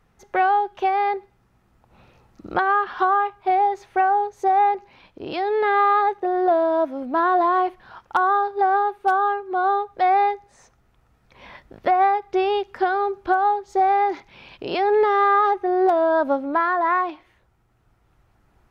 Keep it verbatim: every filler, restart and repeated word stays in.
It's broken. My heart is frozen. You're not the love of my life. All of our moments, they're decomposing. You're not the love of my life.